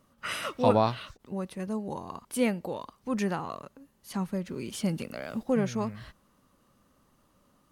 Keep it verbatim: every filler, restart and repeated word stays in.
好吧，我, 我觉得我见过不知道消费主义陷阱的人，或者说、嗯